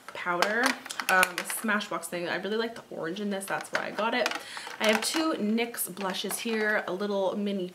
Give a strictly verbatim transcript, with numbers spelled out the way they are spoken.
powder, um, Smashbox thing. I really like the orange in this, that's why I got it. I have two N Y X blushes here, a little mini